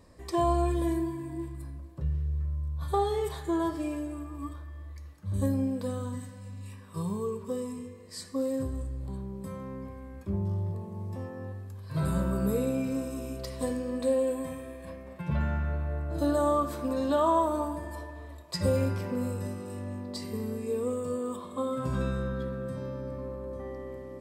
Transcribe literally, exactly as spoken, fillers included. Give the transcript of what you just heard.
Darling, I love you, and I always will. Love me tender, love me long, take me to your heart.